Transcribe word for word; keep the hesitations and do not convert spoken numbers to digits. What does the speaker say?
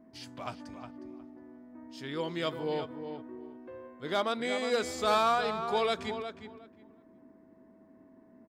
השפעתי שיום יבוא וגם אני אסע עם כל הכיתה